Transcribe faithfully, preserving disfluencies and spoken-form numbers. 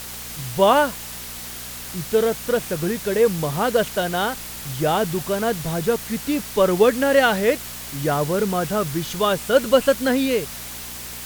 व्वा! इतरत्र सगळीकडे महाग असताना या दुकानात भाज्या किती परवडणाऱ्या आहेत यावर माझा विश्वासच बसत नाहीये.